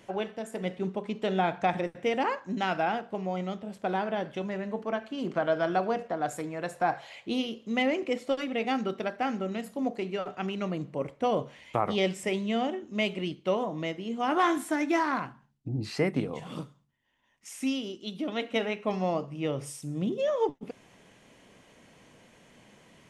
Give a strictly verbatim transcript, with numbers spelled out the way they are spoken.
La vuelta se metió un poquito en la carretera, nada, como en otras palabras, yo me vengo por aquí para dar la vuelta, la señora está, y me ven que estoy bregando, tratando, no es como que yo, a mí no me importó. Y Claro. el señor me gritó, me dijo, avanza ya. ¿En Y serio? yo, sí, y yo me quedé como, Dios mío,